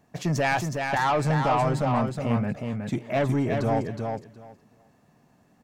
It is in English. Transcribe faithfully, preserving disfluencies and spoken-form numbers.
Questions asked, one thousand dollars a month payment to every adult.